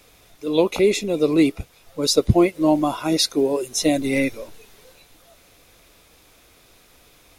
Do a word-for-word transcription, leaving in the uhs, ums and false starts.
The location of the leap was the Point Loma High School in San Diego.